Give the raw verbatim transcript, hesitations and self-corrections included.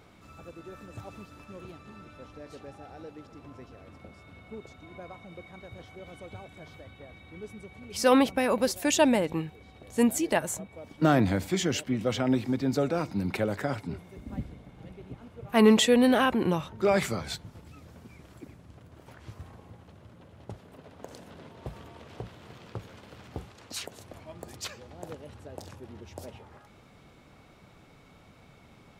Aber wir dürfen es auch nicht ignorieren. Ich verstärke besser alle wichtigen Sicherheitsposten. Gut, die Überwachung bekannter Verschwörer sollte auch verstärkt werden. Wir müssen so viel... Ich soll mich bei Oberst Fischer melden. Sind Sie das? Nein, Herr Fischer spielt wahrscheinlich mit den Soldaten im Keller Karten. Einen schönen Abend noch. Gleichfalls. Gerade rechtzeitig für die Besprechung.